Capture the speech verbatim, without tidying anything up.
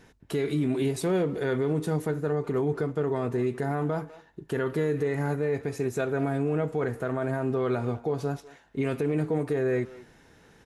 Que, y, y eso eh, veo muchas ofertas de trabajo que lo buscan, pero cuando te dedicas a ambas, creo que dejas de especializarte más en una por estar manejando las dos cosas y no terminas como que de